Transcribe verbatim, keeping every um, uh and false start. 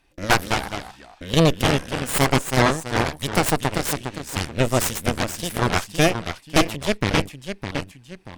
La Via, l'unité C D C un, vitesse automatique, nouveau système actif embarqué, étudié par étudié par étudié par